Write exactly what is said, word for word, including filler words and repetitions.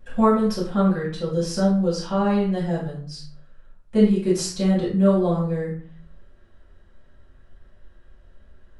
torments of hunger till the sun was high in the heavens. Then he could stand it no longer.